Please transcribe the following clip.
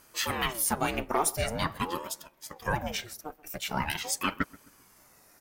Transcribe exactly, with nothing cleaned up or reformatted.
чем между собой не просто из необходимости сотрудничества за человеческое